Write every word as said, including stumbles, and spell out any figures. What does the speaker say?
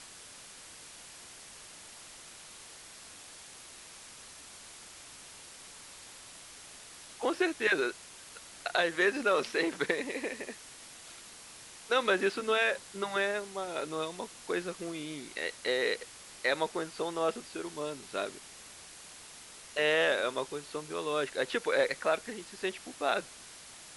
Com certeza. Às vezes não, sempre. Não, mas isso não é, não é uma, não é uma coisa ruim. É, é, é uma condição nossa do ser humano, sabe? É, é uma condição biológica. É, tipo, é, é claro que a gente se sente culpado.